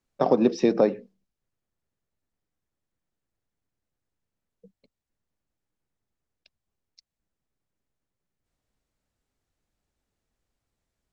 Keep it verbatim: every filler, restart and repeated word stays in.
تاخد لبس ايه طيب؟